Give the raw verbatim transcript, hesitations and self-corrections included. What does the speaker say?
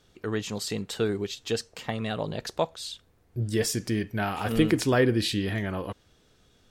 Original Sin two, which just came out on Xbox. Yes, it did. Nah, I mm. think it's later this year. Hang on. I'll...